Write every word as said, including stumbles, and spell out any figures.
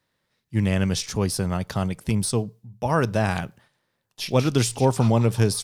unanimous choice and iconic theme. So bar that, what did their score from one of his